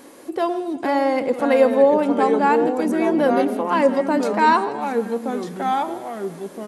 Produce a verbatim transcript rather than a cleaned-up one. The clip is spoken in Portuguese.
Então, é, eu falei, eu vou é, eu em tal lugar, depois eu ia andando. Ele falou, ah, eu vou estar de carro. Ah, eu vou estar de carro. Ah, eu vou estar